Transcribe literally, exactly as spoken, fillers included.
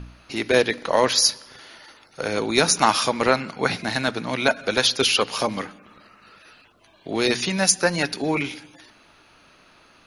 يبارك عرس ويصنع خمرا، واحنا هنا بنقول لا بلاش تشرب خمر. وفي ناس تانية تقول